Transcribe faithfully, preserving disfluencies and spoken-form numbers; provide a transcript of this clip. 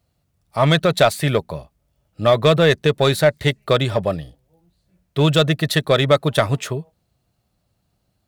ଆମେ ତ ଚାଷୀଲୋକ, ନଗଦ ଏତେ ପଇସା ଠିକ୍ କରି ହବନି, ତୁ ଯଦି କିଛି କରିବାକୁ ଚାହୁଁଛୁ ।